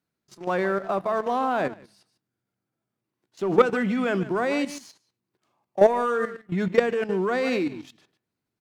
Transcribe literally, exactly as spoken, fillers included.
Slayer of our lives. So whether you embrace or you get enraged,